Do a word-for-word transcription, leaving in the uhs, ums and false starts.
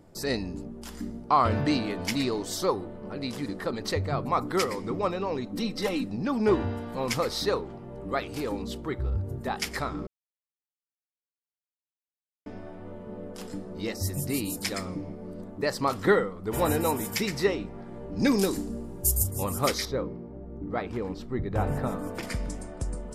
and R and B and neo soul. I need you to come and check out my girl, the one and only D J Nunu, on her show right here on Spreaker dot com. Yes, indeed. Um, that's my girl, the one and only D J Nunu, on her show right here on Spreaker dot com.